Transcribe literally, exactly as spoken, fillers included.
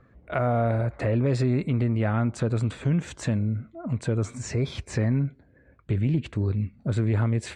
äh, teilweise in den Jahren zweitausendfünfzehn und zweitausendsechzehn bewilligt wurden. Also wir haben jetzt